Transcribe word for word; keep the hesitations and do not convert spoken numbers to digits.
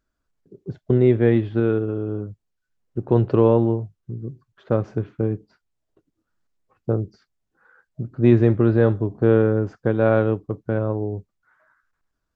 os níveis de, de controlo do que está a ser feito. Portanto, que dizem, por exemplo, que se calhar o papel